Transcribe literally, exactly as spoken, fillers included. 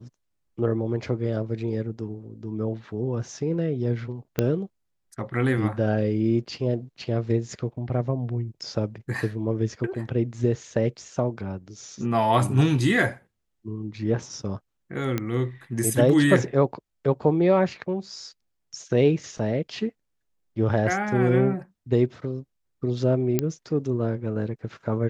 Normalmente eu ganhava dinheiro do, do meu avô, assim, né? Ia juntando. Só pra E levar. daí tinha, tinha vezes que eu comprava muito, sabe? Teve uma vez que eu comprei dezessete salgados Nossa, num, num dia? num dia só. Ô, louco, E daí, tipo assim, distribuía. eu, eu comi, eu acho que uns seis, sete, e o resto eu Caramba. dei pro, pros amigos, tudo lá, a galera que ficava